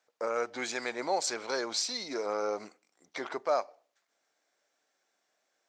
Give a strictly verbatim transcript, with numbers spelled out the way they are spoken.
Euh, deuxième élément, c'est vrai aussi, euh, quelque part,